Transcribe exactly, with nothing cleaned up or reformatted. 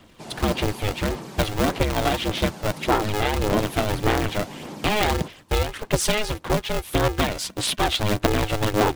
its cultural future, his working relationship with Charlie Manuel, the Phillies manager, and the intricacies of coaching third base, especially at the major league level.